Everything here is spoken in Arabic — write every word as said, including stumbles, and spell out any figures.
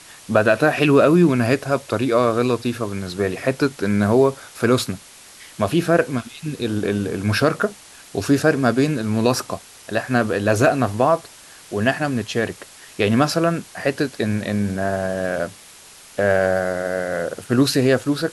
بدأتها حلو قوي ونهيتها بطريقة غير لطيفة بالنسبة لي، حتة ان هو فلوسنا. ما في فرق ما بين ال- ال- المشاركة، وفي فرق ما بين الملاصقة، اللي احنا ب- لزقنا في بعض وان احنا بنتشارك. يعني مثلا حتة ان ان آه، آه، فلوسي هي فلوسك،